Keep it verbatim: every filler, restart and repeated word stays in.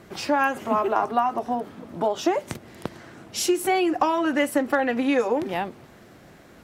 trust, blah, blah, blah, the whole bullshit. She's saying all of this in front of you. Yep.